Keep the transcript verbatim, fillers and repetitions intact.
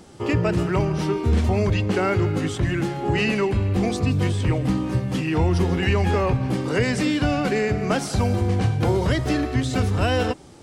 Les pattes blanches ont dit un opuscule, oui, nos constitutions, qui aujourd'hui encore préside les maçons, auraient-ils pu se frère